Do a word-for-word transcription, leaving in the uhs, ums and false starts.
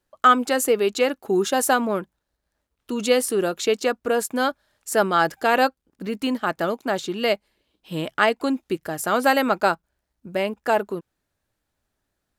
आमच्या सेवेचेर खूश आसा म्हूण. तुजे सुरक्षेचे प्रस्न समाधकारक रितीन हाताळूंक नाशिल्ले हें आयकून पिकासांव जालें म्हाका. बँक कारकून